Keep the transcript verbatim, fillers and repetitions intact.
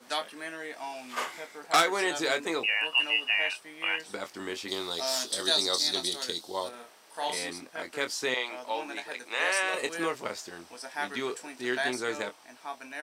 documentary on Pepper. I went into, I think, working over the past few years. After Michigan, like, uh, everything else is going to be a cakewalk. Uh, and I kept saying, uh, all week, like, nah, it's Northwestern. We do, their things always happen.